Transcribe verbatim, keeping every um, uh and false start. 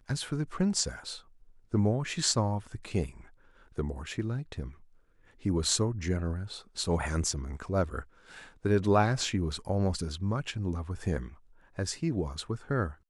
As for the princess, the more she saw of the king, the more she liked him. He was so generous, so handsome and clever, that at last she was almost as much in love with him as he was with her.